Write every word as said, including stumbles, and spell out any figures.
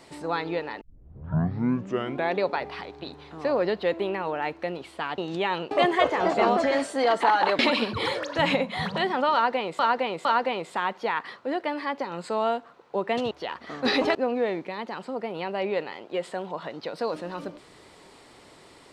十万越南大概六百台币，所以我就决定，那我来跟你杀一样，跟他讲说两千四要杀到六百，对，我就想说我要跟你，我要跟你，我要跟你杀价，我就跟他讲说。 我跟你讲，我就用粤语跟他讲，说我跟你一样在越南也生活很久，所以我身上是